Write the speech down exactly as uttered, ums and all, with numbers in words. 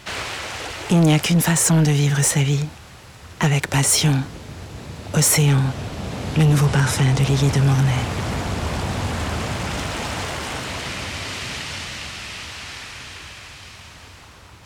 Il n'y a qu'une façon de vivre sa vie, avec passion. Océan, le nouveau parfum de Lily de Mornay.